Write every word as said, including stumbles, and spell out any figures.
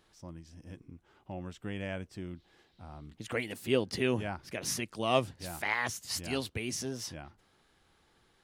Excellent. He's hitting homers. Great attitude. Um, He's great in the field, too. Yeah. He's got a sick glove. He's yeah. fast. Steals yeah. bases. Yeah.